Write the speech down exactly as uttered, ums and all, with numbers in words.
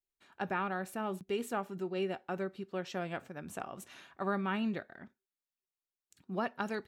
about ourselves based off of the way that other people are showing up for themselves. A reminder, what other